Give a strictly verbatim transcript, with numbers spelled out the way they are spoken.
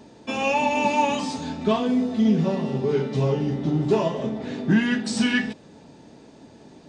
Kaikki haaveet haihtuvat yksi.